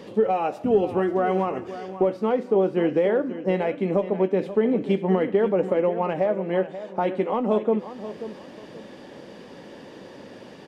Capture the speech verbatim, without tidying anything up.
uh, stools right where I want them. What's nice though is they're there, and I can hook them with that spring and keep them right there, but if I don't want to have them there, I can unhook them